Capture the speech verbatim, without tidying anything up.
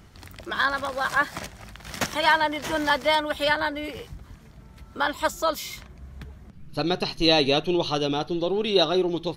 معانا بضاعة أحيانا يدونا دين وأحيانا ما نحصلش. ثمة احتياجات وخدمات ضرورية غير متوفرة